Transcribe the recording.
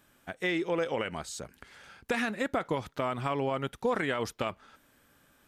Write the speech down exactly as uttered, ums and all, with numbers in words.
ei ole olemassa. Tähän epäkohtaan haluaa nyt korjausta